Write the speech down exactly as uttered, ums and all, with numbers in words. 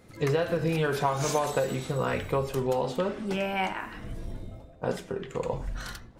Is that the thing you were talking about that you can like go through walls with? Yeah. That's pretty cool.